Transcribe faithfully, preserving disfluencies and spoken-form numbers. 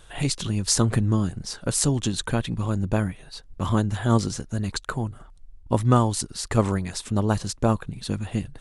hastily of sunken mines, of soldiers crouching behind the barriers, behind the houses at the next corner, of Mausers covering us from the latticed balconies overhead.